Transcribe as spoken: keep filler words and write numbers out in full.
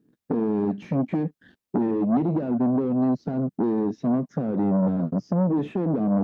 E, çünkü e, yeri geldiğinde örneğin sen e, sanat tarihindensin ve şöyle anlatıyorsun.